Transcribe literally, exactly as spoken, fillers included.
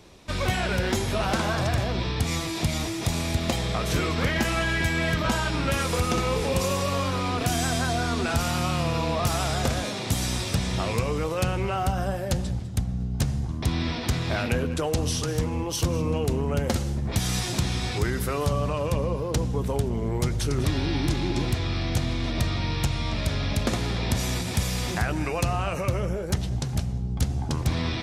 And it don't seem so lonely. We fill it up with only two. And when I heard